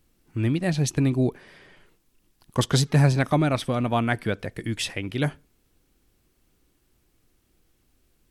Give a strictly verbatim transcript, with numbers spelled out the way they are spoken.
Niin miten se sitten niinku, koska sittenhän siinä kamerassa voi aina vaan näkyä, että yksi henkilö.